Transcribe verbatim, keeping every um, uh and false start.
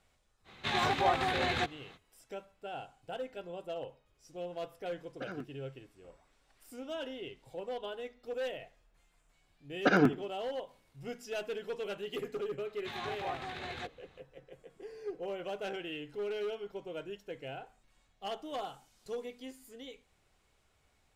に使った誰かの技をそのまま使うことができるわけですよ。つまりこのマネっこでメリゴナをぶち当てることができるというわけですね。おいバタフリー、これを読むことができたか？あとは攻撃室に